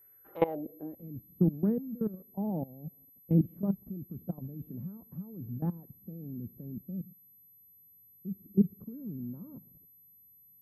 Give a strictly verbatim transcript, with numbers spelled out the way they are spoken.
and, and surrender all and trust him for salvation. How, how is that saying the same thing? It's, it's clearly not.